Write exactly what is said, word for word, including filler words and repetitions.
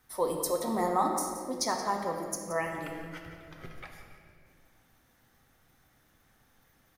for its watermelons, which are part of its branding.